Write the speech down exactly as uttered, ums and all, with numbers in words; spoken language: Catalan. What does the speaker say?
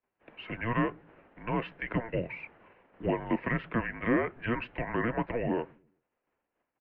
Senyora, no estic amb vos. Quan la fresca vindrà ja ens tornarem a trobar.